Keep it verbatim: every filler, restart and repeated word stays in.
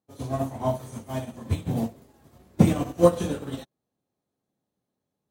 to run for office and fighting for people, the unfortunate reality